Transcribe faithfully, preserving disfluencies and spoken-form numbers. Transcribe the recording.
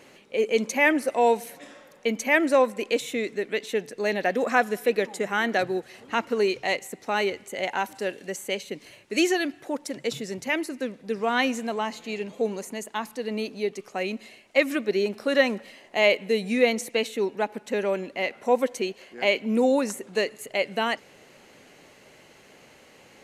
In terms of In terms of the issue that Richard Leonard, I don't have the figure to hand. I will happily uh, supply it uh, after this session. But these are important issues. In terms of the, the rise in the last year in homelessness after an eight-year decline, everybody, including uh, the U N Special Rapporteur on uh, Poverty, yeah. uh, knows that uh, that